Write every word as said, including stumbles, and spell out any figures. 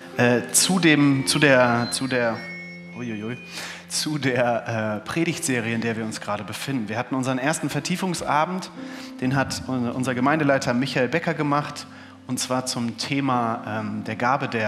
Äh, zu, dem, zu der, zu der, uiuiui, zu der äh, Predigtserie, in der wir uns gerade befinden. Wir hatten unseren ersten Vertiefungsabend, den hat unser Gemeindeleiter Michael Becker gemacht, und zwar zum Thema ähm, der Gabe der